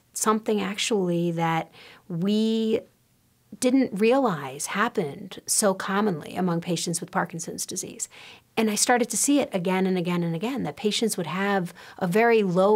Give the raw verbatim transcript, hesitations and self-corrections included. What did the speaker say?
something actually that we didn't realize happened so commonly among patients with Parkinson's disease. And I started to see it again and again and again, that patients would have a very low